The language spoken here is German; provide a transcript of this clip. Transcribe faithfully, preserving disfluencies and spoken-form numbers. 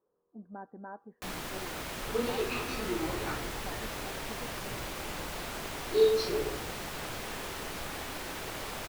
und mathematischen Methoden.